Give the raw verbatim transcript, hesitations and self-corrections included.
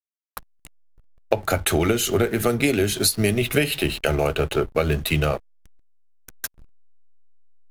Ob katholisch oder evangelisch ist mir nicht wichtig, erläuterte Valentina.